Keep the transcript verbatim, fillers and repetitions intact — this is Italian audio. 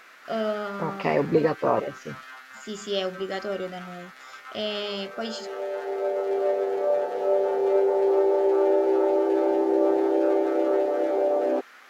Ok, Ehm, obbligatoria, sì. sì, sì, è obbligatorio da noi. E poi ci